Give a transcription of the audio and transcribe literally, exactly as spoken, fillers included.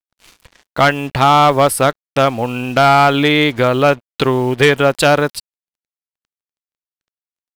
कंठावसक्तमुंडाली गलद्रुधिरचर्च